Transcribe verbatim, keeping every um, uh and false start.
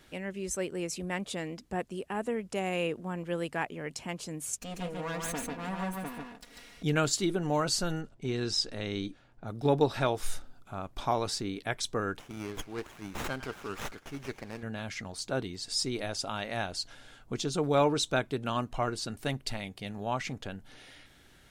interviews lately, as you mentioned, but the other day one really got your attention, Stephen Morrison. You know, Stephen Morrison is a, a global health uh, policy expert. He is with the Center for Strategic and International Studies, C S I S, which is a well-respected nonpartisan think tank in Washington.